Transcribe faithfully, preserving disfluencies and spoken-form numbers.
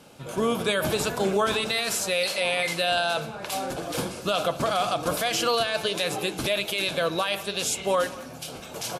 Prove their physical worthiness, and, and uh, look, a, a professional athlete that's de dedicated their life to this sport